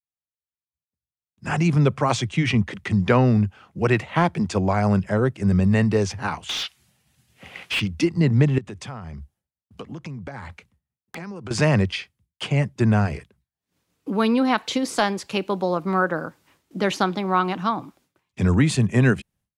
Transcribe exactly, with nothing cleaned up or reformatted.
Not even the prosecution could condone what had happened to Lyle and Eric in the Menendez house. She didn't admit it at the time, but looking back, Pamela Bozanich can't deny it. When you have two sons capable of murder, there's something wrong at home. In a recent interview,